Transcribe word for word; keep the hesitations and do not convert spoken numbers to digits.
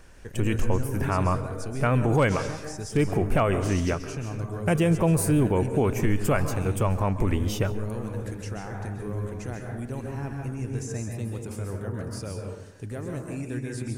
就去投资它吗？当然不会嘛，所以股票也是一样。那间公司如果过去赚钱的状况不理想，